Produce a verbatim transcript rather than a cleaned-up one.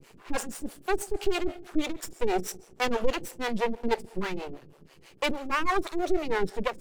has a sophisticated predicts-based analytics engine in its brain. It allows engineers to get